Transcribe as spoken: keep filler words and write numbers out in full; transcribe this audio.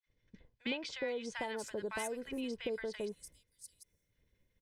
Make sure you sign up for the bi-weekly newspaper.